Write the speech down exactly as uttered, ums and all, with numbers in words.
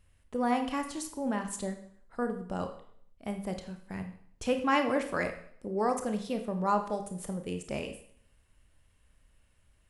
The Lancaster schoolmaster heard of the boat and said to a friend, "Take my word for it, the world's going to hear from Rob Fulton some of these days."